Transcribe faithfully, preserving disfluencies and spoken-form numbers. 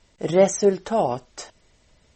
Resultat.